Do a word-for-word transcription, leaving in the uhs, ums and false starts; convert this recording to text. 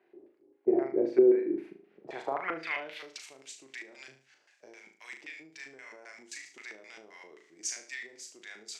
Ja, altså, til at starte med, så er jeg først og fremmest studerende. Og igen, det med at være musikstuderende og især dirigentstuderende, så